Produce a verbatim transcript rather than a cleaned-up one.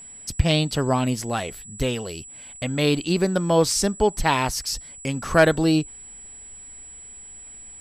pain to Ronnie's life daily and made even the most simple tasks incredibly